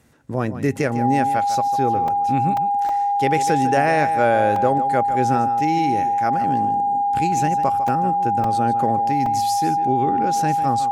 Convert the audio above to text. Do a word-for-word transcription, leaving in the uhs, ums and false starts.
vont être déterminés à faire sortir le vote. Mm-hmm. Québec solidaire, euh, donc, a présenté quand même une prise importante dans un comté difficile pour eux, là, Saint-François.